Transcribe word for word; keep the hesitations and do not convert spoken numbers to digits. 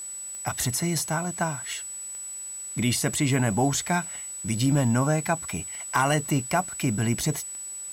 A přece je stále táž. Když se přižene bouřka, vidíme nové kapky, ale ty kapky byly před